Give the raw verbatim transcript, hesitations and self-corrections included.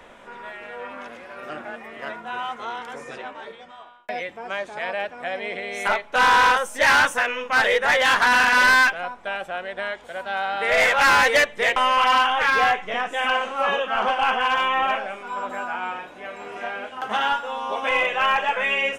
सप्तास्यासन् परिधयः सप्त समिध कृता देवायज्ञो यज्ञस्यार्वहुर्बहुवः कुबेराय